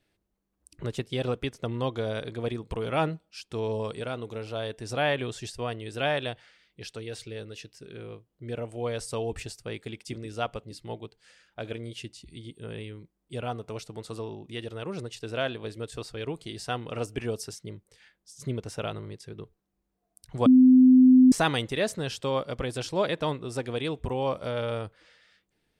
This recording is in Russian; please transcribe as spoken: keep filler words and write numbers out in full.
Значит, Яир Лапид там много говорил про Иран, что Иран угрожает Израилю, существованию Израиля, и что если, значит, мировое сообщество и коллективный Запад не смогут ограничить Иран от того, чтобы он создал ядерное оружие, значит, Израиль возьмет все в свои руки и сам разберется с ним. С ним это с Ираном имеется в виду. Вот. Самое интересное, что произошло, это он заговорил про...